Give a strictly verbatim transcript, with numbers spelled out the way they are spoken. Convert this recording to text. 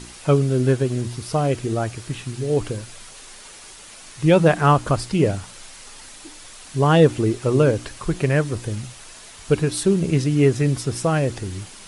only living in society like a fish in water. The other Alcostia, lively, alert, quick in everything, but as soon as he is in society,